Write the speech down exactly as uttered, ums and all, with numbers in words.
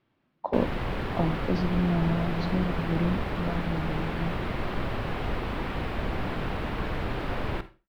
ko abakozi b'Imana bagizwe haruguru babimenye